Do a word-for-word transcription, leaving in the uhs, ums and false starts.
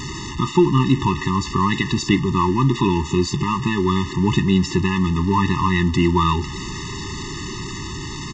A fortnightly podcast where I get to speak with our wonderful authors about their work and what it means to them and the wider I M D world.